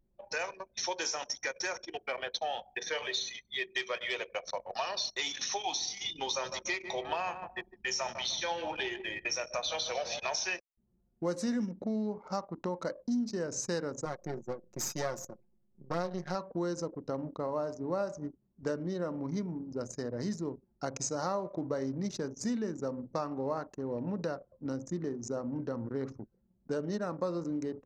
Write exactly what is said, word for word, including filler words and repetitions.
terme, il faut des indicateurs qui nous permettront de faire les suivis et d'évaluer les performances. Et il faut aussi nous indiquer comment les ambitions ou les, les, les intentions seront financées. Waziri mkuu hakutoka nje ya sera zake za kisiasa, bali hakuweza kutamka wazi wazi dhamira muhimu za sera hizo, akisahau kubainisha zile za mpango wake wa muda na zile za muda mrefu, dhamira ambazo zinge